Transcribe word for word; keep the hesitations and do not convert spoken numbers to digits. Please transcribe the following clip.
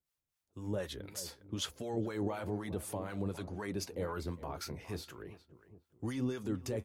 Legends, whose four-way rivalry defined one of the greatest eras in boxing history, relive their decades